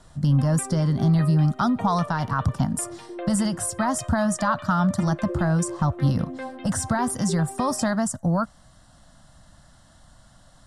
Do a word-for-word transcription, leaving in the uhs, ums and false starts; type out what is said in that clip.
being ghosted, and interviewing unqualified applicants. Visit express pros dot com to let the pros help you. Express is your full service or